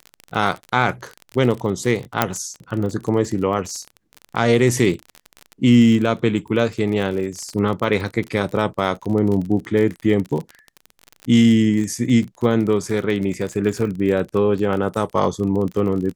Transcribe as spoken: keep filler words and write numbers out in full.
A, arc, bueno, con C, ars, ah, no sé cómo decirlo, ars, A R C. Y la película es genial, es una pareja que queda atrapada como en un bucle del tiempo y, s- y cuando se reinicia se les olvida todo, llevan atrapados un montón de